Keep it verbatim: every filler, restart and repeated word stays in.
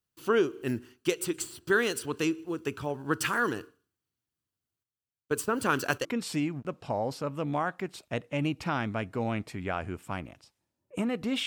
fruit and get to experience what they what they call retirement. But sometimes at the... You can see the pulse of the markets at any time by going to Yahoo Finance. In addition,